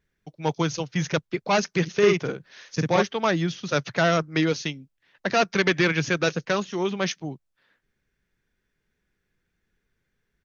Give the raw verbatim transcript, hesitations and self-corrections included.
com uma condição física quase perfeita, você pode tomar isso, você vai ficar meio assim, aquela tremedeira de ansiedade, você vai ficar ansioso, mas, tipo,